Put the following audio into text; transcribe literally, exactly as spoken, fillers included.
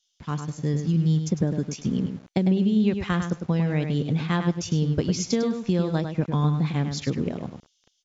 processes, you need to build a team. And maybe you're past the point already and have a team, but you still feel like you're on the hamster wheel.